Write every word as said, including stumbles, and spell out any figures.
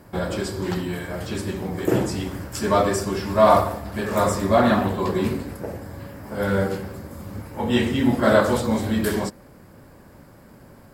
Acestui, acestei competiții se va desfășura pe Transilvania Motoring, obiectivul care a fost construit de